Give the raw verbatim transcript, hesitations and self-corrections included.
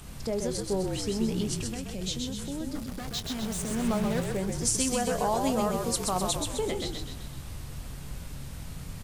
Days of school preceding the Easter vacation, the four did much canvassing among their friends to see whether all the articles promised were finished.